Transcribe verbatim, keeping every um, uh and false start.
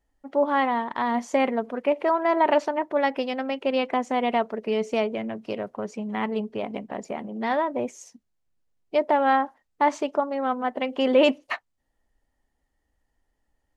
empujar a, a hacerlo, porque es que una de las razones por las que yo no me quería casar era porque yo decía, yo no quiero cocinar, limpiar, empasear, ni nada de eso. Yo estaba así con mi mamá tranquilita.